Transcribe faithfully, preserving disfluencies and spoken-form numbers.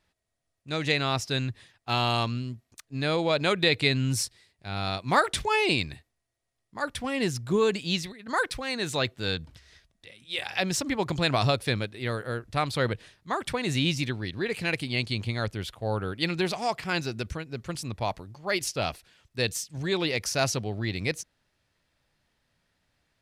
No Jane Austen. Um, no uh, no Dickens. Uh, Mark Twain. Mark Twain is good, easy. Mark Twain is like the, yeah, I mean, some people complain about Huck Finn, but, or, or Tom Sawyer, but Mark Twain is easy to read. Read A Connecticut Yankee and King Arthur's Court, or, you know, there's all kinds of, the, the Prince and the Pauper, great stuff that's really accessible reading. It's